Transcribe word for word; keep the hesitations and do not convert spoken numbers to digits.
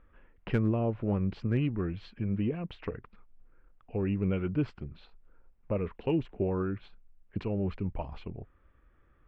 can love one's neighbors in the abstract, or even at a distance, but at close quarters, it's almost impossible.